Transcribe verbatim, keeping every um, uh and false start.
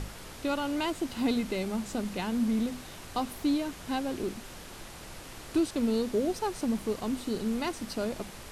Det var der en masse dejlige damer, som gerne ville, og fire har valgt ud. Du skal møde Rosa, som har fået omsyet en masse tøj og